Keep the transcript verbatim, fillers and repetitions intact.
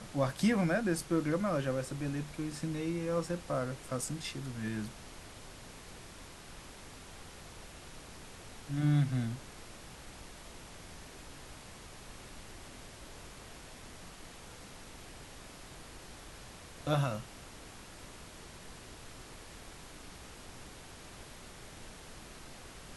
o arquivo, né, desse programa, ela já vai saber ler porque eu ensinei e ela separa. Faz sentido mesmo. Uhum. Aham.